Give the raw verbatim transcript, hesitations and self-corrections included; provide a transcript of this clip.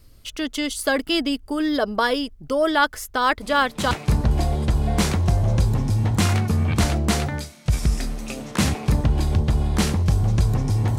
राश्ट्र च सड़कें दी कुल लंबाई दो लक्ख सताठ ज्हार चार